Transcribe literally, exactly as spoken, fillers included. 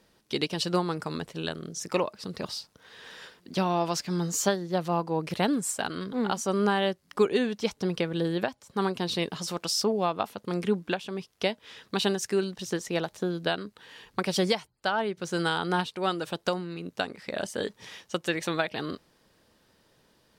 Det är kanske då man kommer till en psykolog som till oss. Ja, vad ska man säga? Vad går gränsen? Mm. Alltså när det går ut jättemycket över livet. När man kanske har svårt att sova för att man grubblar så mycket. Man känner skuld precis hela tiden. Man kanske är jättearg på sina närstående för att de inte engagerar sig. Så att det liksom verkligen